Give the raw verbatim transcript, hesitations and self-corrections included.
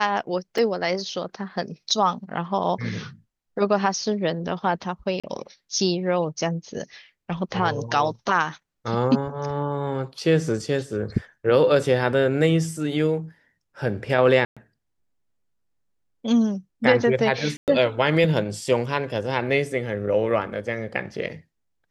它我对我来说它很壮，然后嗯，如果它是人的话，它会有肌肉这样子，然后它很高哦大。哦，确实确实，然后而且它的内饰又很漂亮，嗯，对对对。感觉它就是呃外面很凶悍，可是它内心很柔软的这样的感觉。